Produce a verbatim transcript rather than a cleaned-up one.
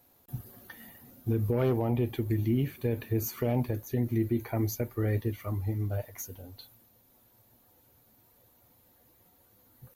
The boy wanted to believe that his friend had simply become separated from him by accident.